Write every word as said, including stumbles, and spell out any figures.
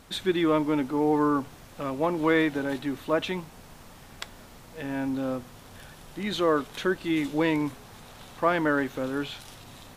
In this video I'm going to go over uh, one way that I do fletching, and uh, these are turkey wing primary feathers.